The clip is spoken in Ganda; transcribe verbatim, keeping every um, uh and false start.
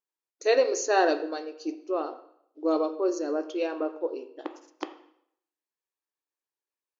Teri musaala gumanyikiddwa gw'abakozi abatuyambako eka.